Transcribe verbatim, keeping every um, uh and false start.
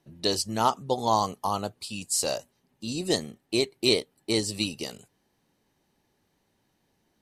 does not belong on a pizza, even it it is vegan.